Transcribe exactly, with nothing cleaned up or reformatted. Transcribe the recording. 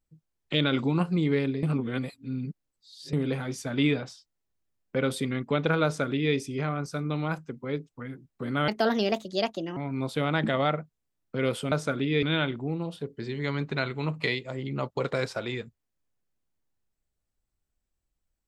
En algunos niveles, algunos niveles hay salidas, pero si no encuentras la salida y sigues avanzando más, te puede, puede, pueden haber todos los niveles que quieras que no. no, no se van a acabar, pero son las salidas. En algunos, específicamente en algunos, que hay, hay una puerta de salida.